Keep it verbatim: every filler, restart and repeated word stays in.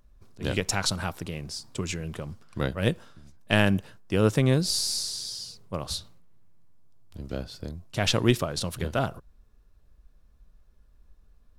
Like yeah. You get taxed on half the gains towards your income. Right. Right. And the other thing is, what else? Investing. Cash out refis. Don't forget yeah. that.